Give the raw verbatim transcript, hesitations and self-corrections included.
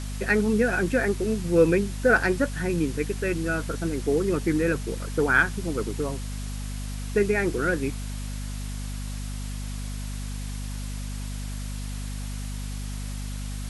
Anh không nhớ, anh trước anh cũng vừa mới, tức là anh rất hay nhìn thấy cái tên uh, Thợ Săn Thành Phố, nhưng mà phim đấy là của châu Á chứ không phải của châu Âu. Tên tiếng Anh của nó là gì?